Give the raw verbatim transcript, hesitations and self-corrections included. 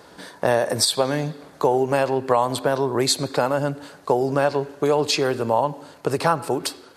Uh, in swimming, gold medal, bronze medal, Rhys McClenaghan, gold medal. We all cheered them on, but they can't vote.